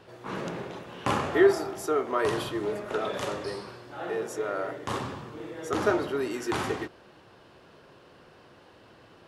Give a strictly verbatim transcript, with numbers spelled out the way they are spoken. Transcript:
Here's some of my issue with crowdfunding, is uh, sometimes it's really easy to take it